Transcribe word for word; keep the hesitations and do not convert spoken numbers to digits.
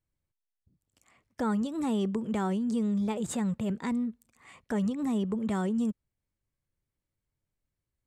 Có những ngày bụng đói nhưng lại chẳng thèm ăn. Có những ngày bụng đói nhưng